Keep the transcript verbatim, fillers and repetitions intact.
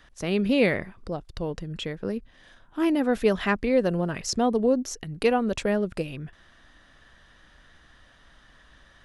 "Same here," Bluff told him cheerfully. "I never feel happier than when I smell the woods and get on the trail of game."